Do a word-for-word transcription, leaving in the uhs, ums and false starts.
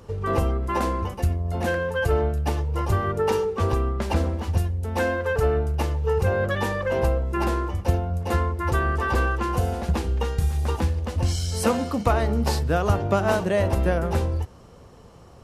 Som companys de la Pedreta.